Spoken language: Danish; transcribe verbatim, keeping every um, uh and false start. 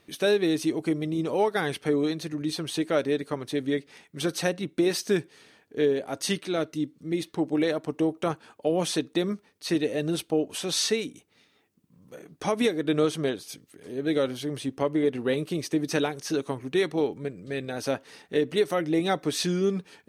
stadig vil jeg sige, okay, men i en overgangsperiode, indtil du ligesom sikrer, at det her det kommer til at virke, så tag de bedste øh, artikler, de mest populære produkter, oversæt dem til det andet sprog, så se, påvirker det noget som helst? Jeg ved godt, så kan man sige, påvirker det rankings? Det vil tage lang tid at konkludere på, men, men altså, øh, bliver folk længere på siden?